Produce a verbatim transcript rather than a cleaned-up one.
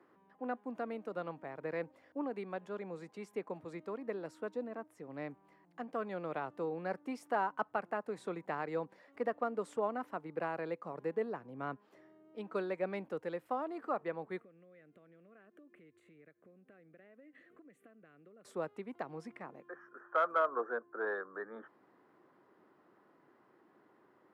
Un appuntamento da non perdere, uno dei maggiori musicisti e compositori della sua generazione. Antonio Onorato, un artista appartato e solitario, che da quando suona fa vibrare le corde dell'anima. In collegamento telefonico abbiamo qui con noi Antonio Onorato, che ci racconta in breve come sta andando la sua attività musicale. Sta andando sempre benissimo.